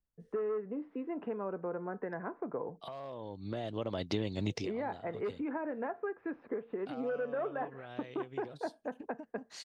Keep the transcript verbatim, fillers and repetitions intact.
The new season came out about a month and a half ago. Oh man, what am I doing? I need to get on Yeah, that. and if Okay. you had a Netflix subscription, you would have known Oh, right. Here we go. that.